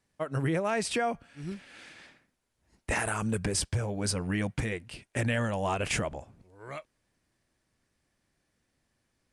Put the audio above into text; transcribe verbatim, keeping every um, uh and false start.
starting to realize, Joe, mm-hmm. that omnibus bill was a real pig, and they're in a lot of trouble.